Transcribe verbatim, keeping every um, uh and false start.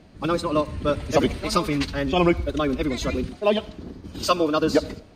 I know it's not a lot, but it's something, and at the moment everyone's struggling. Some more than others. Yep.